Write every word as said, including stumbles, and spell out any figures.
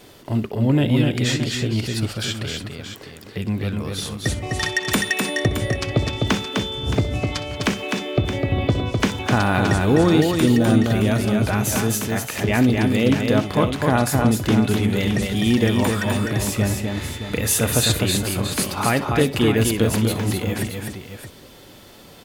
Und ohne ihre Geschichte nicht zu verstehen, legen wir los. Hallo, ich bin der Andreas und das ist Erklär mir die Welt, der Podcast, mit dem du die Welt jede Woche ein bisschen besser verstehen sollst. Heute geht es bei uns um die F D F.